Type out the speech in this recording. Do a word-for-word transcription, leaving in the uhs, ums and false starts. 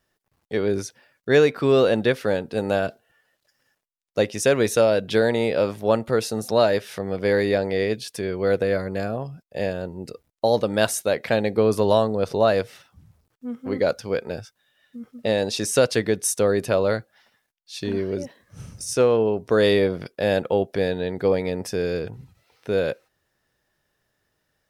it was really cool and different in that, like you said, we saw a journey of one person's life from a very young age to where they are now, and all the mess that kind of goes along with life. Mm-hmm. We got to witness. Mm-hmm. And she's such a good storyteller. She oh, was yeah. so brave and open and going into the